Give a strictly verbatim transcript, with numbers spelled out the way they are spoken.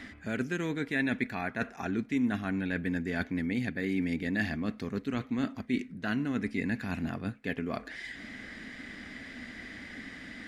හෘද රෝග කියන්නේ අපි කාටත් අලුතින් අහන්න ලැබෙන දෙයක් නෙමෙයි. හැබැයි මේ ගැන හැම තොරතුරක්ම අපි දන්නවද කියන කාරණාව ගැටලුවක්.